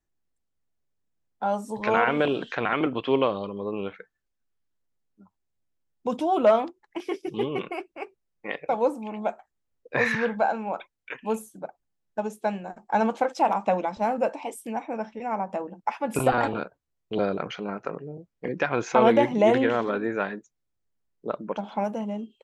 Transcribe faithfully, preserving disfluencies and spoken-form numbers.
كان أصغر عامل كان عامل بطولة رمضان اللي فات. بطولة. مم. طب اصبر بقى، اصبر بقى المرة. بص بقى، طب استنى، انا ما اتفرجتش على العتاولة عشان انا بدأت احس ان احنا داخلين على العتاولة. احمد لا السقا، لا لا لا، مش انا هتعمل يعني. دي احمد السقا ولا حمادة جيل جيل كريم هلال. عبد العزيز عادي. لا طب برضه. حمادة هلال